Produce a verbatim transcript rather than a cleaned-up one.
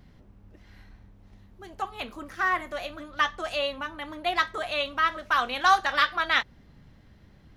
มึงต้องเห็นคุณค่าในตัวเองมึงรักตัวเองบ้างนะมึงได้รักตัวเองบ้างหรือเปล่าเนี่ยนอกจากรักมันอะ